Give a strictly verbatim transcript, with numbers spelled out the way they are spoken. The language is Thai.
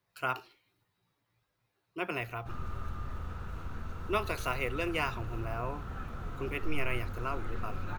ครับ ไม่เป็นไรครับ นอกจากสาเหตุเรื่องยาของผมแล้ว คุณเพชรมีอะไรอยากจะเล่าอีกหรือเปล่าครับ?